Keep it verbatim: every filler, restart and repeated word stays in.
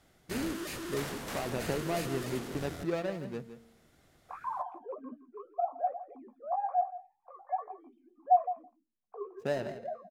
Quase até imagino, medicina é pior ainda. Pera.